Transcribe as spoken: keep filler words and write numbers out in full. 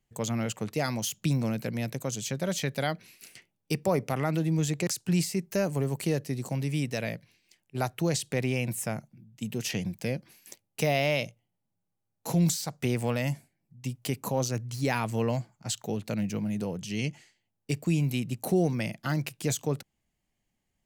cosa noi ascoltiamo, spingono determinate cose, eccetera, eccetera. E poi, parlando di musica explicit, volevo chiederti di condividere la tua esperienza di docente che è consapevole di che cosa diavolo ascoltano i giovani d'oggi, e quindi di come anche chi ascolta